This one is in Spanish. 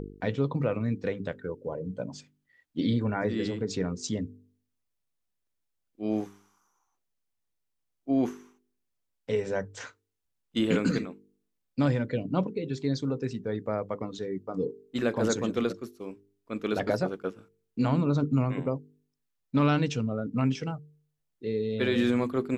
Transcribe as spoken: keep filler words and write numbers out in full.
A ellos lo compraron en treinta, creo, cuarenta, no sé. Y, y una vez les Sí. ofrecieron cien. Uf, uf. Exacto. Y dijeron que no. No, dijeron que no. No, porque ellos quieren su lotecito ahí para cuando se, cuando ¿Y la casa construyan cuánto su les casa. costó? ¿Cuánto les ¿La costó casa? esa casa? No, no, las han- no la han Mm. comprado. No la han hecho, no, la- no han hecho nada. Pero yo Eh, sí me acuerdo que